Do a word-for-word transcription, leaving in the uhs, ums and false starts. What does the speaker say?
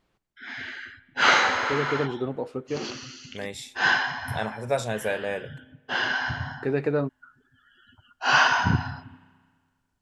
كده كده مش جنوب افريقيا. ماشي. انا حطيتها عشان اسالها لك. كده كده